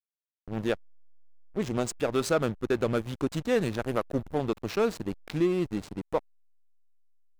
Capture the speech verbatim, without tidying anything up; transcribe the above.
Ils vont dire, oui, je m'inspire de ça, même peut-être dans ma vie quotidienne, et j'arrive à comprendre d'autres choses, c'est des clés, des, c'est des portes.